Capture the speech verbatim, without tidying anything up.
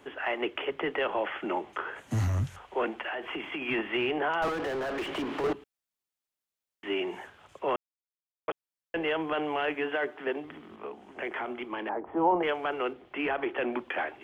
Das ist eine Kette der Hoffnung. Mhm. Und als ich sie gesehen habe, dann habe ich die bunt gesehen. Und dann irgendwann mal gesagt, wenn, dann kam die meine Aktion irgendwann und die habe ich dann Mut